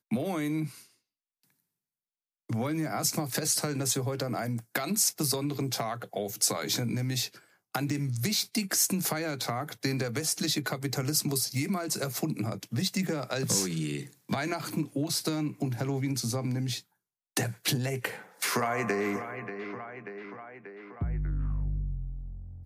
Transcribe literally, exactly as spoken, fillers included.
Moin. Wir wollen ja erstmal festhalten, dass wir heute an einem ganz besonderen Tag aufzeichnen, nämlich an dem wichtigsten Feiertag, den der westliche Kapitalismus jemals erfunden hat. Wichtiger als oh je. Weihnachten, Ostern und Halloween zusammen, nämlich der Black Friday. Friday, Friday, Friday, Friday.